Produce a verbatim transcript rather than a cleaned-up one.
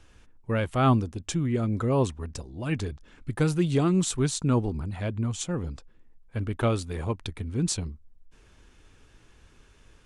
where I found that the two young girls were delighted because the young Swiss nobleman had no servant, and because they hoped to convince him